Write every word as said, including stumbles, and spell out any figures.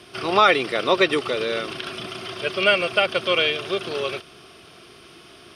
Ну маленькая, но гадюка, да. Это, наверное, та, которая выплыла.